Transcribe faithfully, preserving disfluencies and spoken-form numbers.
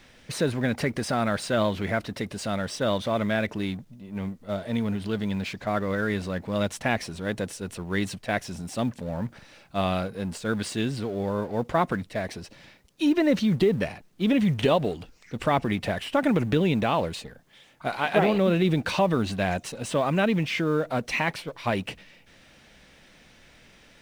It says we're going to take this on ourselves. We have to take this on ourselves. Automatically, you know, uh, anyone who's living in the Chicago area is like, well, that's taxes, right? That's that's a raise of taxes in some form, uh, and services or or property taxes. Even if you did that, even if you doubled the property tax, we're talking about a billion dollars here. I, right. I don't know that it even covers that. So I'm not even sure a tax hike